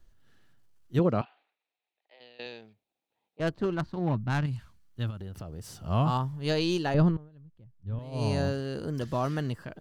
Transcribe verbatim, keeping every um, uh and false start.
Jo då. Uh, jag tror Lasse Åberg. Det var din favorit. Ja. ja, jag gillar ju honom väldigt mycket. Ja. Han är en underbar människa.